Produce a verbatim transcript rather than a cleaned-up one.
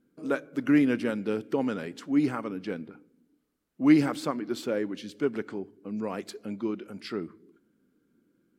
let the green agenda dominate. We have an agenda. We have something to say which is biblical and right and good and true.